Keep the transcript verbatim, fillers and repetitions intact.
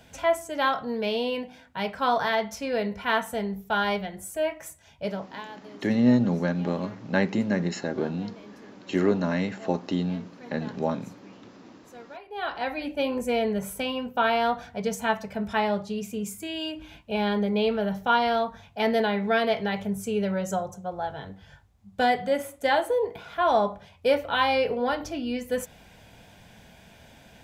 Test it out in main. I call add two and pass in five and six. It'll add twenty-ninth November nineteen ninety-seven, zero nine, fourteen, and one. So right now everything's in the same file. I just have to compile G C C and the name of the file, and then I run it and I can see the result of eleven. But this doesn't help if I want to use this